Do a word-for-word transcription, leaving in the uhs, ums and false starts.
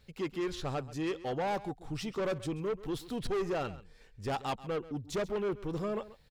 কেকের সাহায্যে অবাক ও খুশি করার জন্য প্রস্তুত হয়ে যান, যা আপনার উদযাপনের প্রধান